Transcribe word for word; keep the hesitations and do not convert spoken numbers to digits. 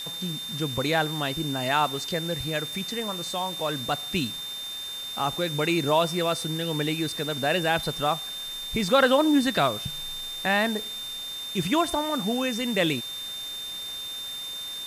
की जो बढ़िया एल्बम आई थी नायाब, उसके अंदर ही are featuring on the song called बत्ती। आपको एक बड़ी रॉ सी आवाज़ सुनने को मिलेगी उसके अंदर। दैट इज़ ऐप सत्रह। He is got his own music out, and if you are someone who is in Delhi